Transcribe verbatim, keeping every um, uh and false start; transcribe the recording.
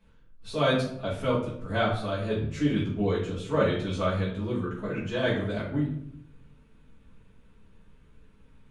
Besides, I felt that perhaps I hadn't treated the boy just right, as I had delivered quite a jag of that wheat.